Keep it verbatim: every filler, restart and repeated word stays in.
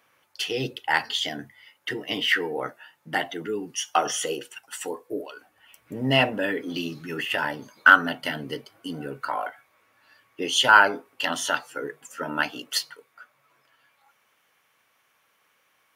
take action to ensure that the routes are safe for all. Never leave your child unattended in your car. Your child can suffer from a heat stroke.